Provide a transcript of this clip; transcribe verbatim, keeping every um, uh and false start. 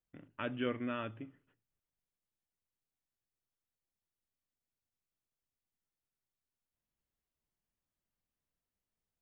aggiornati.